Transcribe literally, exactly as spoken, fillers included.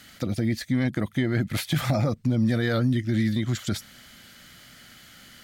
strategickými kroky by prostě vládat neměli, ale někteří z nich už přes